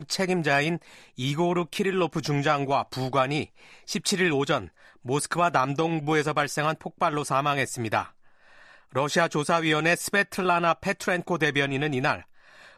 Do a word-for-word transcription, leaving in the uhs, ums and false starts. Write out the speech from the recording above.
책임자인 이고르 키릴로프 중장과 부관이 십칠일 오전 모스크바 남동부에서 발생한 폭발로 사망했습니다. 러시아 조사위원회 스베틀라나 페트렌코 대변인은 이날